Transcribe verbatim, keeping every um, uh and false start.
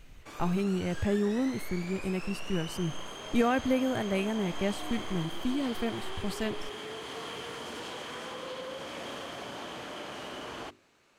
Afhængig af perioden ifølge Energistyrelsen. I øjeblikket er lagrene af gas fyldt med fireoghalvfems procent.